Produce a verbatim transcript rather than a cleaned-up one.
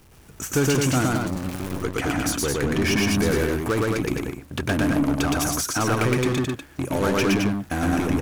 thirty times the cast where conditions vary greatly depending on tasks allocated, the origin, and the